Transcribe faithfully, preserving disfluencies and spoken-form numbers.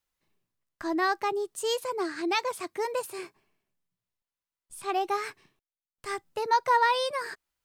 この丘に小さな花が咲くんです。それがとってもかわいいの。